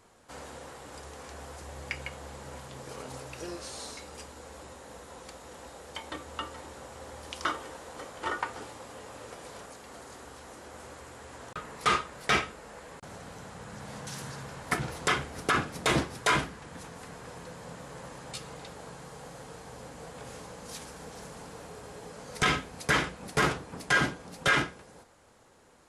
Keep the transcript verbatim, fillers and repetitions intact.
Go in like this.